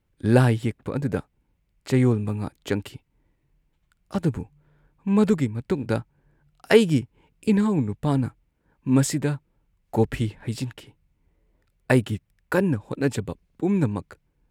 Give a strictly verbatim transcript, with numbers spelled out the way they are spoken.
ꯂꯥꯏ ꯌꯦꯛꯄ ꯑꯗꯨꯗ ꯆꯌꯣꯜ ꯃꯉꯥ ꯆꯪꯈꯤ, ꯑꯗꯨꯕꯨ ꯃꯗꯨꯒꯤ ꯃꯇꯨꯡꯗ ꯑꯩꯒꯤ ꯏꯅꯥꯎꯅꯨꯄꯥꯅ ꯃꯁꯤꯗ ꯀꯣꯐꯤ ꯍꯩꯖꯤꯟꯈꯤ꯫ ꯑꯩꯒꯤ ꯀꯟꯅ ꯍꯣꯠꯅꯖꯕ ꯄꯨꯝꯅꯃꯛ